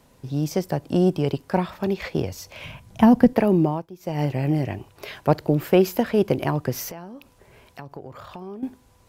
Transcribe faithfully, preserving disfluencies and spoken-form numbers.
Jesus, dat U deur die krag van die Gees elke traumatiese herinnering wat kom vestig het in elke sel, elke orgaan,